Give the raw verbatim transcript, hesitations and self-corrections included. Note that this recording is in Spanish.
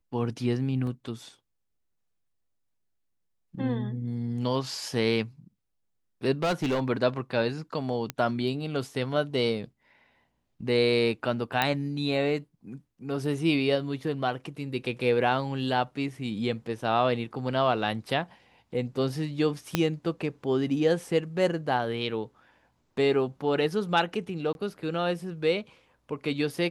Por diez minutos. Mm, Mm, no sé. Es vacilón, ¿verdad? Porque a veces como también en los temas de, de cuando cae nieve, no sé si vivías mucho el marketing de que quebraban un lápiz y, y empezaba a venir como una avalancha. Entonces yo siento que podría ser verdadero. Pero por esos marketing locos que uno a veces ve, porque yo sé